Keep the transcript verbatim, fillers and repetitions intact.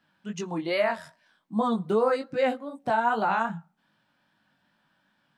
de mulher, mandou ir perguntar lá.